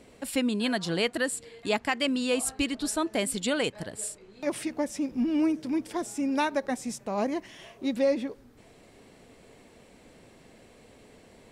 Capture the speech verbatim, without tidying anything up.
Feminina de Letras e Academia Espírito Santense de Letras. Eu fico assim muito, muito fascinada com essa história e vejo